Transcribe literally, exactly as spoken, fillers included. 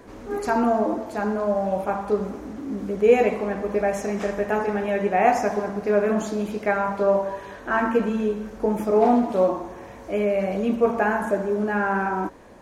ci hanno, ci hanno fatto vedere come poteva essere interpretato in maniera diversa, come poteva avere un significato anche di confronto, eh, l'importanza di una